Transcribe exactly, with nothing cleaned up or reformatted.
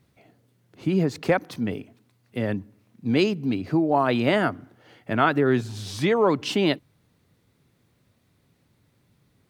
He has kept me and made me who I am. And I, there is zero chance